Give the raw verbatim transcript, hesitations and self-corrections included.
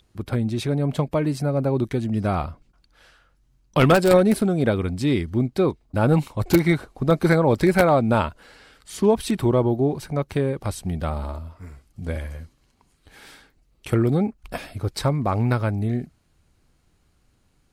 부터인지 시간이 엄청 빨리 지나간다고 느껴집니다. 얼마 전이 수능이라 그런지 문득 나는 어떻게 고등학교 생활을 어떻게 살아왔나 수없이 돌아보고 생각해 봤습니다. 음. 네. 결론은 이거 참 막 나간 일